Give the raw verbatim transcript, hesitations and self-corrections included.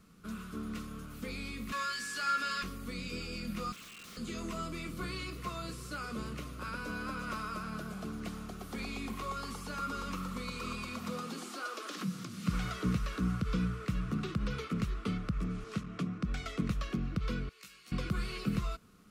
Free for summer, free for you will be free for summer. Ah, free for summer, free for the summer. Free for